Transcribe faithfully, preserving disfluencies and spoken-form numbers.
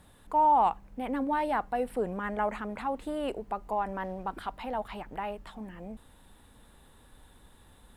ก็แนะนำว่าอย่าไปฝืนมันเราทำเท่าที่อุปกรณ์มันบังคับให้เราขยับได้เท่านั้น